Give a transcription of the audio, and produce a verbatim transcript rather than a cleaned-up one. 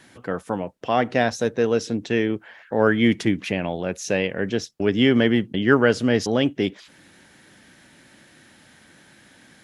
or from a podcast that they listen to, or a YouTube channel, let's say, or just with you, maybe your resume is lengthy.